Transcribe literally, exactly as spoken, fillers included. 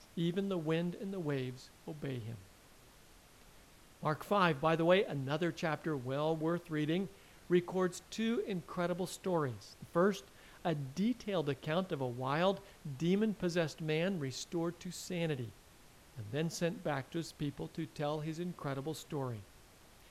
Even the wind and the waves obey him. Mark five, by the way, another chapter well worth reading, records two incredible stories. The first, a detailed account of a wild, demon-possessed man restored to sanity and then sent back to his people to tell his incredible story.